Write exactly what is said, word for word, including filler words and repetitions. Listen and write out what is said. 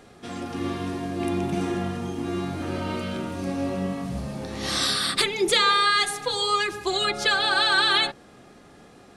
And as for fortune,